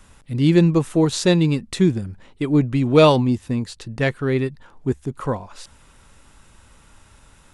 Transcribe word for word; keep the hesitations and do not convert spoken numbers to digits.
And even before sending it to them, it would be well, methinks, to decorate it with the cross.